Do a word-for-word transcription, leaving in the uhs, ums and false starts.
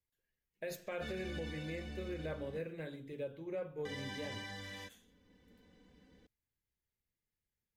Es parte del movimiento de la moderna literatura boliviana.